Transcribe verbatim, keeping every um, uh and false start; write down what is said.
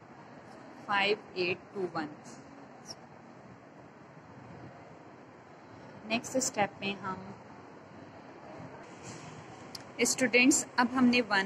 five eight two one। Next step में हम students अब हमने वन